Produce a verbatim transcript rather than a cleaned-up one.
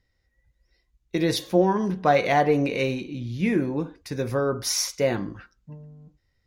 It is formed by adding a "-u" to the verb stem.